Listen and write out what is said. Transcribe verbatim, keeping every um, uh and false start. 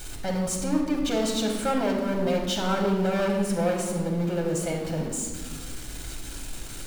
An instinctive gesture from Edwin made Charlie lower his voice in the middle of a sentence.